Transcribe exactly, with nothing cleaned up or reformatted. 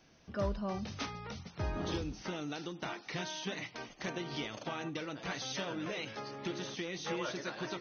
沟通。政策蓝懂打瞌睡，看得眼花缭乱太受累，读着学习实在枯燥